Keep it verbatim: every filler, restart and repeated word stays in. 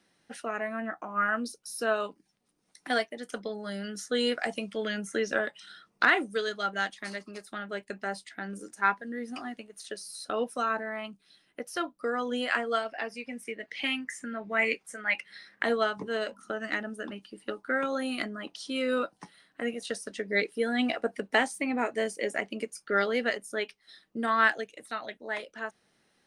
flattering on your arms. So I like that it's a balloon sleeve. I think balloon sleeves are, I really love that trend. I think it's one of like the best trends that's happened recently. I think it's just so flattering. It's so girly. I love, as you can see, the pinks and the whites, and like I love the clothing items that make you feel girly and like cute. I think it's just such a great feeling. But the best thing about this is I think it's girly, but it's like not like, it's not like light pastel.